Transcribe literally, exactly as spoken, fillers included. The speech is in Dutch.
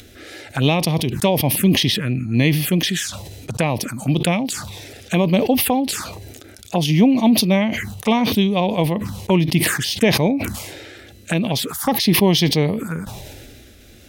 En later had u tal van functies en nevenfuncties, betaald en onbetaald. En wat mij opvalt, als jong ambtenaar klaagde u al over politiek gesteggel. En als fractievoorzitter